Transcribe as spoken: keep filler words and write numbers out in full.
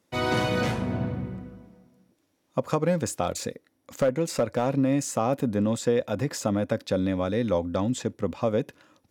अब खबरें विस्तार से। फेडरल सरकार ने सात दिनों से अधिक समय तक चलने वाले लॉकडाउन से प्रभावित